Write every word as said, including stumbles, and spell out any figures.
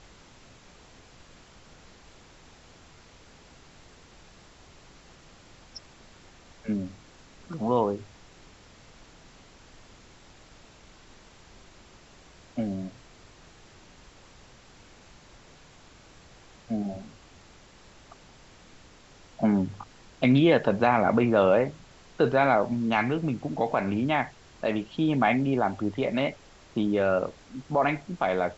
Ừm, đúng rồi. Ừm. Ừm. Ừm, anh nghĩ là thật ra là bây giờ ấy, thật ra là nhà nước mình cũng có quản lý nha. Tại vì khi mà anh đi làm từ thiện ấy thì ờ, bọn anh cũng phải là